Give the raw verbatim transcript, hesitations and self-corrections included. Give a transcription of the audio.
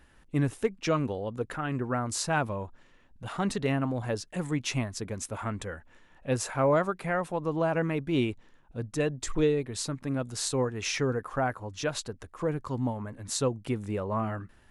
In a thick jungle of the kind around Tsavo, the hunted animal has every chance against the hunter, as however careful the latter may be, a dead twig or something of the sort is sure to crackle just at the critical moment and so give the alarm.